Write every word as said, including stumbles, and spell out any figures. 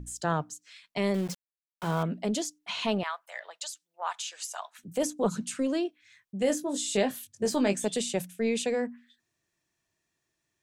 stops and um, and just hang out there. Like just watch yourself. This will truly, this will shift. This will make such a shift for you, Sugar.